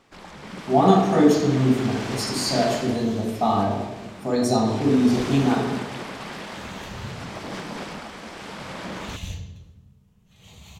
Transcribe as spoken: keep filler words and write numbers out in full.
One approach to movement is to search within the file, for example, using Emacs.